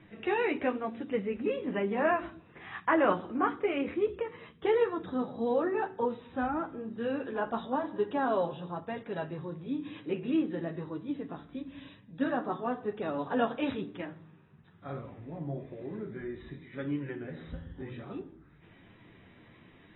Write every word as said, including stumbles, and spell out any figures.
Accueil, comme dans toutes les églises d'ailleurs. Alors, Marthe et Eric, quel est votre rôle au sein de la paroisse de Cahors? Je rappelle que la Bérodie, l'église de la Bérodie fait partie de la paroisse de Cahors. Alors, Eric. Alors, moi, mon rôle, c'est que j'anime les messes, déjà. Oui.